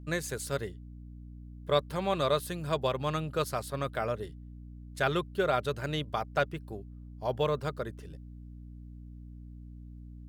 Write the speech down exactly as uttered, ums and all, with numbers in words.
ମାନେ ଶେଷରେ, ପ୍ରଥମ ନରସିଂହବର୍ମନଙ୍କ ଶାସନ କାଳରେ ଚାଲୁକ୍ୟ ରାଜଧାନୀ ବାତାପିକୁ ଅବରୋଧ କରିଥିଲେ ।